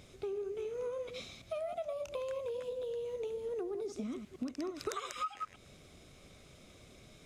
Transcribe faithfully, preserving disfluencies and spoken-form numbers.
What is that? What? No.